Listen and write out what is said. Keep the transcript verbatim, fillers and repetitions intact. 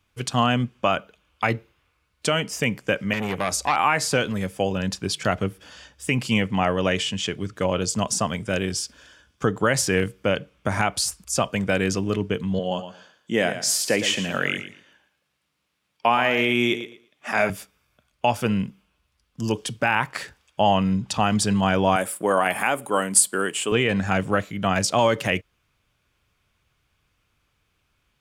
over time, but I don't think that many of us, I, I certainly have fallen into this trap of thinking of my relationship with God as not something that is progressive, but perhaps something that is a little bit more, yeah, yeah stationary. stationary. I have often looked back on times in my life where I have grown spiritually and have recognized, oh, okay,